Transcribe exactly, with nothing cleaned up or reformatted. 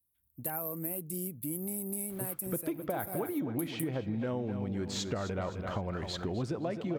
But think back, what do you wish you had known when you had started out in culinary school? Was it like you